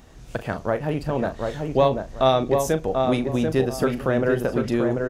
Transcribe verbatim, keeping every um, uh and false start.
account, right? How do you tell them that, right? How do you well, tell them that? Right? Um, well, it's simple. Um, we it's we simple. did the search parameters that we do